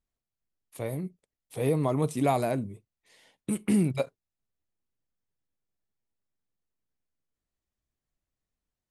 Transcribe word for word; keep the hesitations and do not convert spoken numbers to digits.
فاهم؟ فهي معلومة تقيلة على قلبي. ده